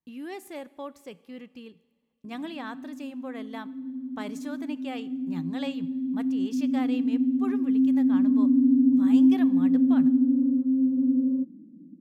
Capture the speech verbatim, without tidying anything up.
U S airport സെക്യൂരിറ്റിയിൽ ഞങ്ങൾ യാത്ര ചെയ്യുമ്പോഴെല്ലാം പരിശോധനയ്ക്കായി ഞങ്ങളെയും മറ്റ് ഏഷ്യക്കാരെയും എപ്പോഴും വിളിക്കുന്ന കാണുമ്പോൾ ഭയങ്കര മടുപ്പാണ്.